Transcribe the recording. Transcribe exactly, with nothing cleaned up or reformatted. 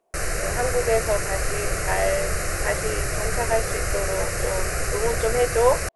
한국에서 다시 잘 다시 정착할 수 있도록 좀 응원 좀 해줘.